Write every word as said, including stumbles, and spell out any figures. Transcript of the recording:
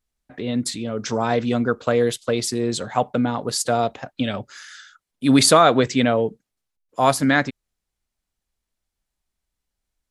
in to, you know, drive younger players places or help them out with stuff. You know, we saw it with, you know, Auston Matthews